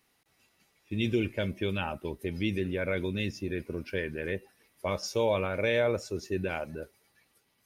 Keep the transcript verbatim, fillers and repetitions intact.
Finito il campionato, che vide gli aragonesi retrocedere, passò alla Real Sociedad.